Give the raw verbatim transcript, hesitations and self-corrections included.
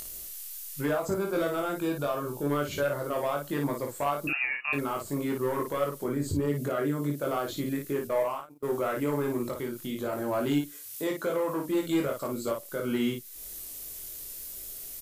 रियासत तेलंगाना के दारुल हुकूमत शहर हैदराबाद के मज़फ़्फ़ात में नारसिंगी रोड पर पुलिस ने गाड़ियों की तलाशी के दौरान दो गाड़ियों में मुंतकिल की जाने वाली एक करोड़ रुपए की रकम जब्त कर ली।